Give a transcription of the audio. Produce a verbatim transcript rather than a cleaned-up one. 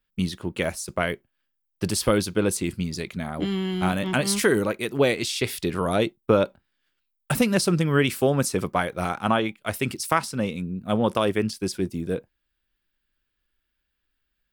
musical guests about the disposability of music now. Mm-hmm. And, it, and it's true, like it, the way it is shifted, right? But I think there's something really formative about that. And I, I think it's fascinating. I want to dive into this with you, that